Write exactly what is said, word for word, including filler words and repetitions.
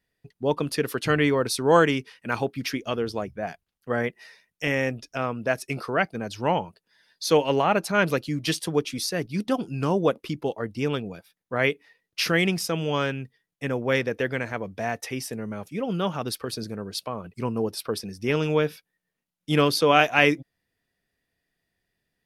welcome to the fraternity or the sorority, and I hope you treat others like that, right? And um, that's incorrect and that's wrong. So a lot of times, like you, just to what you said, you don't know what people are dealing with, right? Training someone in a way that they're going to have a bad taste in their mouth. You don't know how this person is going to respond. You don't know what this person is dealing with, you know? So I, I